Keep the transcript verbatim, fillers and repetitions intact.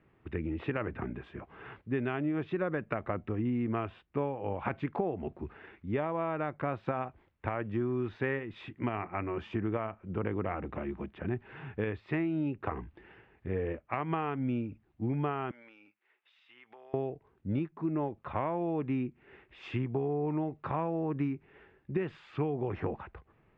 的に調べたんですよ。で、何を調べたかと言いますと、はちこうもく、柔らかさ、多重性、まあ、あの汁がどれぐらいあるかいうこっちゃね、えー、繊維感、えー、甘み、うまみ、脂肪、肉の香り、脂肪の香りで総合評価と。